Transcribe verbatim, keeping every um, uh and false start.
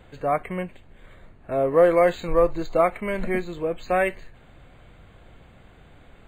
This document. Uh, Roy Larson wrote this document. Here's his website.